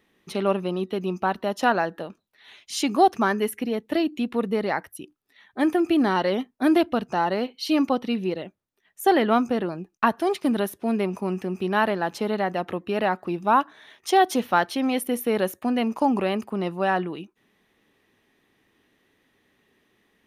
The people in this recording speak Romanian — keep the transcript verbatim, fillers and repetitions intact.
celor venite din partea cealaltă. Și Gottman descrie trei tipuri de reacții: întâmpinare, îndepărtare și împotrivire. Să le luăm pe rând. Atunci când răspundem cu întâmpinare la cererea de apropiere a cuiva, ceea ce facem este să-i răspundem congruent cu nevoia lui.